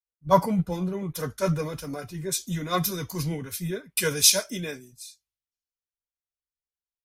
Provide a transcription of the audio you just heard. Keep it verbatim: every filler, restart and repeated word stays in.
Va compondre un tractat de matemàtiques i un altre de cosmografia que deixà inèdits.